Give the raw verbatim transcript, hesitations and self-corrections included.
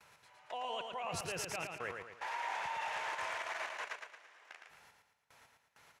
all across this country.